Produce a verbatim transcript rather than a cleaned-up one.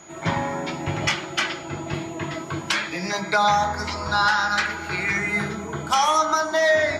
In the dark of the night I could hear you calling my name.